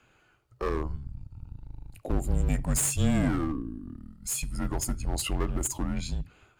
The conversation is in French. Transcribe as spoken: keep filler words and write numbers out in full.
euh, convenu, négocié, euh, si vous êtes dans cette dimension-là de l'astrologie,